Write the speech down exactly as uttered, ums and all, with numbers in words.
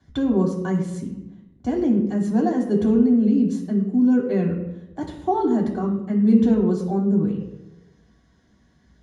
It was icy, telling as well as the turning leaves and cooler air that fall had come and winter was on the way.